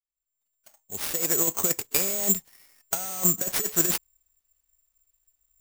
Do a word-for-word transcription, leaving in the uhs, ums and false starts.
We'll save it real quick, and um, that's it for this.